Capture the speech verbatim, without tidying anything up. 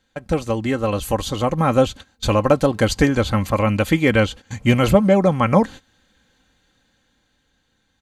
Actes del Dia de les Forces Armades celebrat al Castell de Sant Ferran de Figueres i on es van veure menors